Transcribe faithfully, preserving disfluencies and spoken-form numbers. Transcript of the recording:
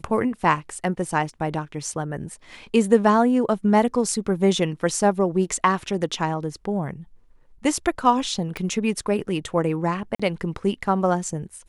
important facts emphasized by Doctor Slemons is the value of medical supervision for several weeks after the child is born. This precaution contributes greatly toward a rapid and complete convalescence,